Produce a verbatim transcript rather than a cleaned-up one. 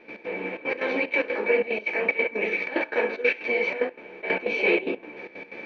Мы должны четко определить конкретный результат к концу шестидесятой серии.